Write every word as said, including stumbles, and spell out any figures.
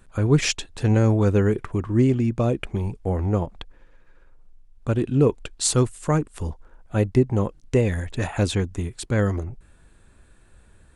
I wished to know whether it would really bite me or not, but it looked so frightful I did not dare to hazard the experiment.